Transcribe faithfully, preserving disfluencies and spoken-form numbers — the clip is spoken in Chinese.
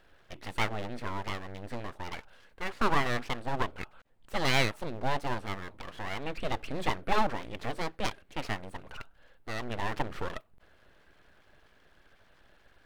这才会影响到这个明星的回来。但是副官呢上足稳的。近来字母哥季后赛呢表示 M V P 的评选标准一直在变，这事儿你怎么看？那米兰这么说的。